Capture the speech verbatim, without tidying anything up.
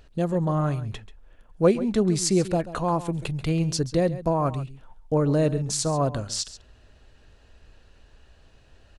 Never mind. Wait until we see if that coffin contains a dead body or lead and sawdust.